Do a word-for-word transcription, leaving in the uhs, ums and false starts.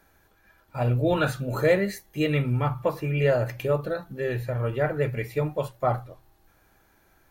Algunas mujeres tienen más posibilidades que otras de desarrollar depresión postparto.